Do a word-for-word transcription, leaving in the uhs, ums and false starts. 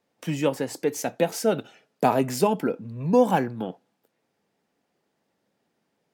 plusieurs aspects de sa personne. Par exemple, moralement.